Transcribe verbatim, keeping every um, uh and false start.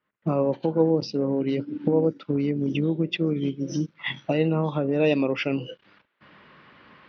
Aba bakobwa bose bahuriye ku kuba batuye mu gihugu cy'u Bubiligi ari naho habera aya marushanwa